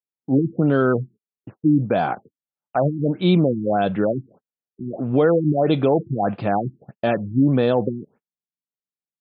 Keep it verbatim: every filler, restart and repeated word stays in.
listener feedback. I have an email address, where am I to go podcast at gmail dot com.